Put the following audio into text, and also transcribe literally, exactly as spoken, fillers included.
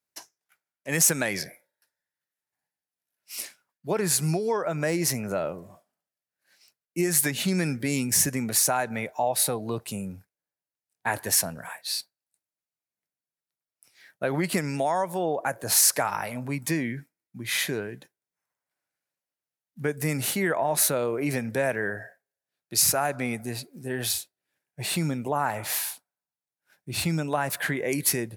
And it's amazing. What is more amazing, though, is the human being sitting beside me also looking at the sunrise. Like, we can marvel at the sky, and we do, we should. But then here also, even better, beside me, there's, there's a human life, a human life created